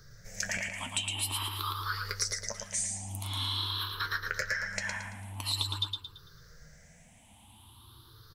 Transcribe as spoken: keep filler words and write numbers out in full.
I don't want to use that. It's too close. And uh, there's too much.